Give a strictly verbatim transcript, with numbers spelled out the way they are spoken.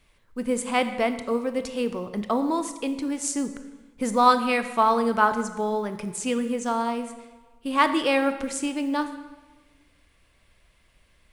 with his head bent over the table and almost into his soup, his long hair falling about his bowl and concealing his eyes. He had the air of perceiving nothing.